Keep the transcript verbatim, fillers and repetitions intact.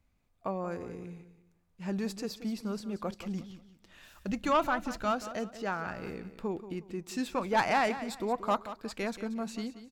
Og øh, jeg har lyst til at spise noget, som jeg godt kan lide. Og det gjorde faktisk også, at jeg øh, på et, et tidspunkt, jeg er ikke en stor kok, det skal jeg skynde mig at sige,